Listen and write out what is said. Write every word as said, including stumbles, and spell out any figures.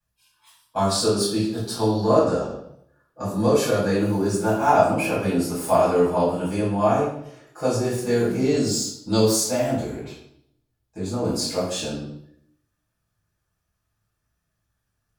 are, so to speak, the Tolada of Moshe Rabbeinu, who is the Av. Moshe Rabbeinu is the father of all the Nevi'im. Why? Because if there is no standard, there's no instruction,